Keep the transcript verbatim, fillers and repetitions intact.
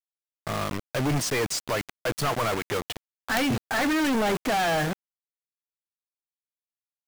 Um, I wouldn't say it's like, it's not what I would go to. I, I really like, uh,